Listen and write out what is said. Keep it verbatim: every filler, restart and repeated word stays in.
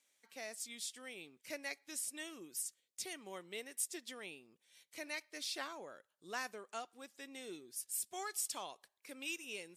Podcast you stream. Connect the snooze. ten more minutes to dream. Connect the shower. Lather up with the news. Sports talk. Comedians.